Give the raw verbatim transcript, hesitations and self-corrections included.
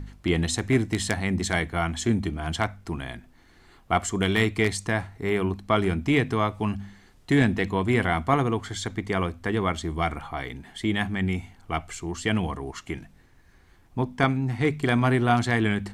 pienessä pirtissä entisaikaan syntymään sattuneen. Lapsuuden leikeistä ei ollut paljon tietoa, kun työnteko vieraan palveluksessa piti aloittaa jo varsin varhain. Siinä meni lapsuus ja nuoruuskin. Mutta Heikkilän Marilla on säilynyt